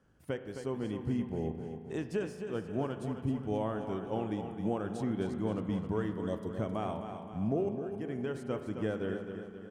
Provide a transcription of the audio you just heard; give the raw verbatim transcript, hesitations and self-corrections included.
affected so many people. It's just like one or two people aren't the only one or two that's going to be brave enough to come out. More getting their stuff together.